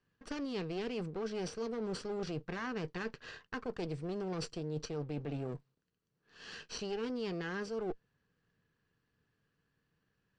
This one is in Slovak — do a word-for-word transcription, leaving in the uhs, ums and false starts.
Strácanie viery v Božie slovo mu slúži práve tak, ako keď v minulosti ničil Bibliu. Šírenie názoru